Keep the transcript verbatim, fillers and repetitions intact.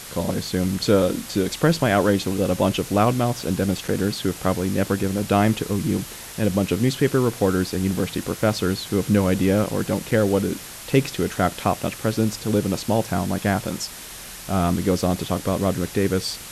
call, I assume, to, to express my outrage that a bunch of loudmouths and demonstrators who have probably never given a dime to O U, and a bunch of newspaper reporters and university professors who have no idea or don't care what it takes to attract top-notch presidents to live in a small town like Athens. Um, it goes on to talk about Roger McDavis